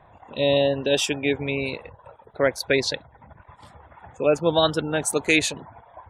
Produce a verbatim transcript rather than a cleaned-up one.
and that should give me correct spacing. So let's move on to the next location.